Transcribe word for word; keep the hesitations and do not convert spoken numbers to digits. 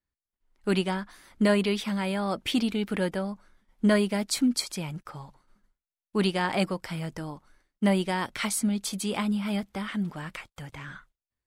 우리가 너희를 향하여 피리를 불어도 너희가 춤추지 않고 우리가 애곡하여도 너희가 가슴을 치지 아니하였다 함과 같도다.